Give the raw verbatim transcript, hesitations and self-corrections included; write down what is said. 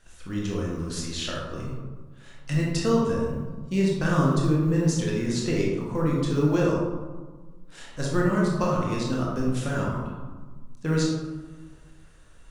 rejoined Lucy sharply. "And until then, he is bound to administer the estate according to the will. As Bernard's body has not been found, there is